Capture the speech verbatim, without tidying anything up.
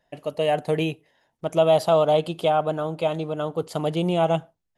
मेरे को तो यार थोड़ी मतलब ऐसा हो रहा है कि क्या बनाऊं क्या नहीं बनाऊं कुछ समझ ही नहीं आ रहा।